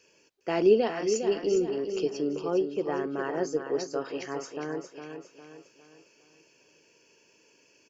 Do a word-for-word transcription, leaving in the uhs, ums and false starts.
دلیل اصلی این بود که تیم‌هایی که در معرض گستاخی هستند